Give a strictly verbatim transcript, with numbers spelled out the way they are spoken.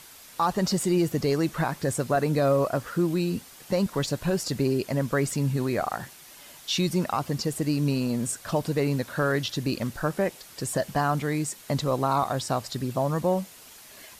Authenticity is the daily practice of letting go of who we think we're supposed to be and embracing who we are. Choosing authenticity means cultivating the courage to be imperfect, to set boundaries, and to allow ourselves to be vulnerable.